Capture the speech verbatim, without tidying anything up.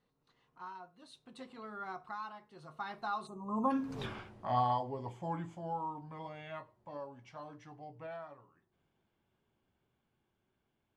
Uh, this particular uh, product is a five thousand lumen uh, with a forty-four milliamp uh, rechargeable battery.